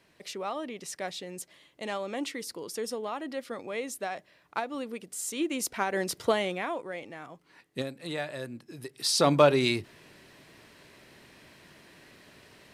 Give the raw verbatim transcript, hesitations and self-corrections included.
Sexuality discussions in elementary schools. There's a lot of different ways that I believe we could see these patterns playing out right now. And yeah, and th- somebody